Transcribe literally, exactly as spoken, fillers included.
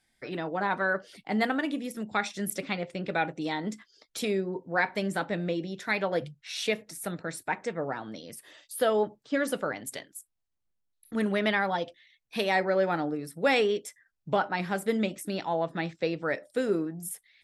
you know, whatever. And then I'm going to give you some questions to kind of think about at the end to wrap things up and maybe try to like shift some perspective around these. So here's a, for instance, when women are like, hey, I really want to lose weight, but my husband makes me all of my favorite foods.